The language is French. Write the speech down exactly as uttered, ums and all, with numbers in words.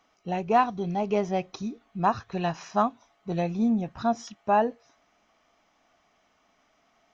La gare de Nagasaki marque la fin de la ligne principale.